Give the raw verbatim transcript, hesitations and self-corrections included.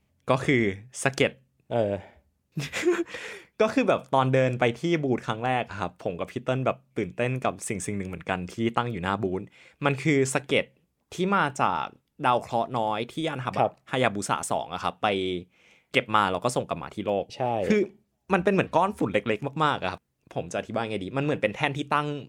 ก็คือสเก็ตเออ ก็คือแบบตอนเดินไปที่บูธครั้งแรกครับผมกับพี่เติ้ลแบบตื่นเต้นกับสิ่งสิ่งหนึ่งเหมือนกันที่ตั้งอยู่หน้าบูธมันคือสเก็ตที่มาจากดาวเคราะห์น้อยที่ยานฮายาบุสะสองอะครับไปเก็บมาแล้วก็ส่งกลับมาที่โลกใช่คือมันเป็นเหมือนก้อนฝุ่นเล็กๆมากๆอะครับผมจะอธิบายไงดีมันเหมือนเป็นแท่นที่ตั้ง